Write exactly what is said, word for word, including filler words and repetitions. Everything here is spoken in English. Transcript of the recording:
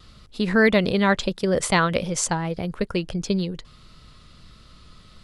He heard an inarticulate sound at his side and quickly continued.